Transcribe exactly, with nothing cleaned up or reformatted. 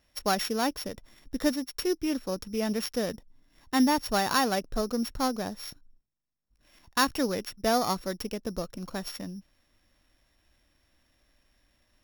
That's why she likes it, because it's too beautiful to be understood. And that's why I like Pilgrim's Progress." After which Belle offered to get the book in question.